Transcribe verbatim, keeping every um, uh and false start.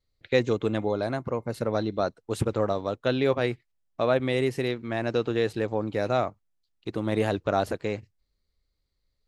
के जो तूने बोला है ना प्रोफेसर वाली बात, उस पर थोड़ा वर्क कर लियो भाई। और भाई मेरी सिर्फ, मैंने तो तुझे इसलिए फ़ोन किया था कि तू मेरी हेल्प करा सके।